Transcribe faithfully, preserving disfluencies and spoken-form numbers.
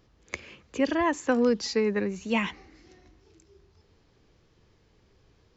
терраса лучшие друзья.